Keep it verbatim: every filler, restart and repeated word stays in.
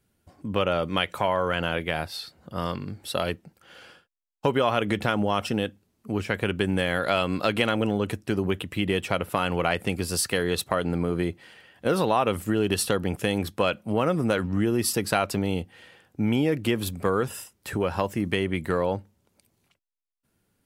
but uh, my car ran out of gas. Um, so I hope you all had a good time watching it. Wish I could have been there. Um, again, I'm going to look it through the Wikipedia, try to find what I think is the scariest part in the movie. And there's a lot of really disturbing things, but one of them that really sticks out to me, Mia gives birth to a healthy baby girl.